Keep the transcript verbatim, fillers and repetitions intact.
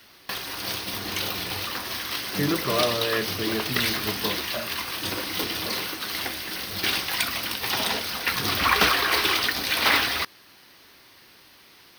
Sí lo he probado de esto y es muy rico.